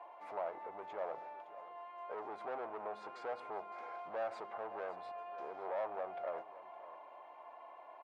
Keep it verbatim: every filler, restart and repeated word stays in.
flight of Magellan. It was one of the most successful NASA programs in a long, long time.